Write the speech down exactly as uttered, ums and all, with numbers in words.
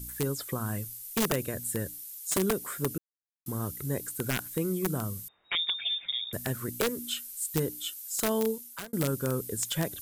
feels fly. eBay gets it. So look for the blue mark next to that thing you love. That every inch, stitch, sole, and logo is checked